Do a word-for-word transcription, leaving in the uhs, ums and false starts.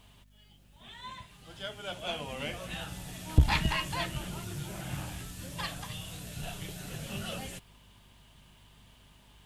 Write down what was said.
Watch out for that pedal, all right?